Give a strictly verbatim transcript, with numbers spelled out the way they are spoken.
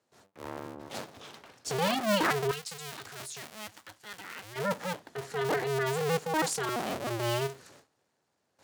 Today we are going to do a concert with a feather. I've never put a feather in resin before, so it will be